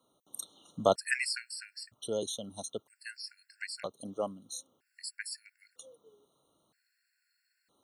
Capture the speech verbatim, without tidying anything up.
But any situation has the potential to result in dramas, especially work.